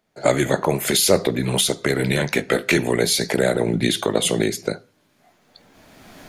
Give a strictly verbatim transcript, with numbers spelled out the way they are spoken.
Aveva confessato di non sapere neanche perché volesse creare un disco da solista.